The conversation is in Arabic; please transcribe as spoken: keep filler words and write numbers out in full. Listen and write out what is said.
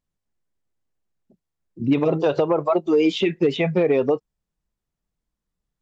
دي برضه يعتبر برضه ايه، شبه شبه رياضات.